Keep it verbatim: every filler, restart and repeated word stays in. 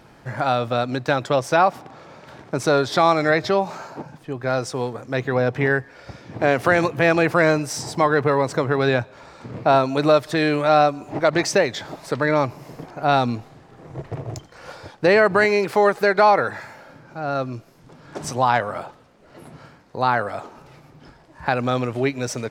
of uh, Midtown twelve South. And so Sean and Rachel, if you guys will make your way up here. And friend, family, friends, small group, whoever wants to come here with you. Um, we'd love to. Um, we've got a big stage, so bring it on. Um, they are bringing forth their daughter. Um, it's Lyra. Lyra had a moment of weakness in the